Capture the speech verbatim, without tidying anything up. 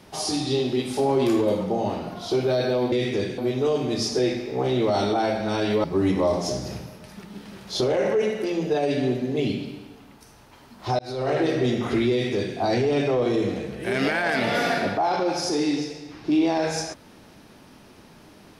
Oxygen before you were born, so that there will be no mistake when you are alive now you are breathing oxygen. So everything that you need has already been created. I hear no amen. Amen. The Bible says he has